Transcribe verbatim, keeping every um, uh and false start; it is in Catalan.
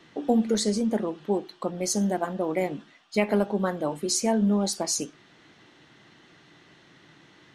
Un procés interromput, com més endavant veurem, ja que la comanda oficial no es va signar.